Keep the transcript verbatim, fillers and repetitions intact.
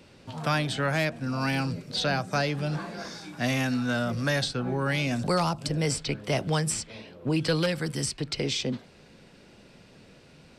Things are happening around South Haven and the mess that we're in. We're optimistic that once we deliver this petition,